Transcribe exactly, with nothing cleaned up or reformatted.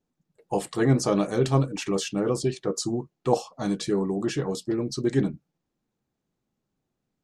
Auf Drängen seiner Eltern entschloss Schneider sich dazu, doch eine theologische Ausbildung zu beginnen.